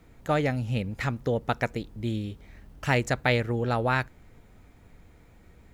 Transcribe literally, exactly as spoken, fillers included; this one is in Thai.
ก็ยังเห็นทำตัวปกติดีใครจะไปรู้ล่ะว่า